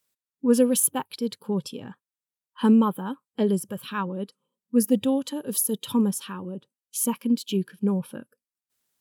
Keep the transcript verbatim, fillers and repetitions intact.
was a respected courtier. Her mother, Elizabeth Howard, was the daughter of Sir Thomas Howard, second Duke of Norfolk.